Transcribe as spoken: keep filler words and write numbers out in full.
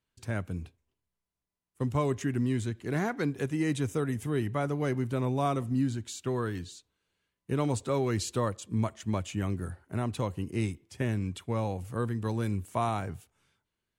happened. From poetry to music. It happened at the age of thirty-three. By the way, we've done a lot of music stories. It almost always starts much, much younger. And I'm talking eight, ten, twelve, Irving Berlin, five.